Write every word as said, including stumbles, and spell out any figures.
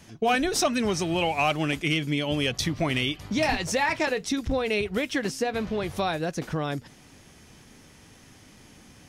Well, I knew something was a little odd when it gave me only a two point eight. Yeah, Zach had a two point eight, Richard a seven point five. That's a crime.